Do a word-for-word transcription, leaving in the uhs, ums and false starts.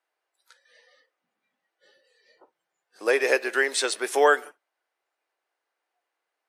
Laid Ahead to Dream says, before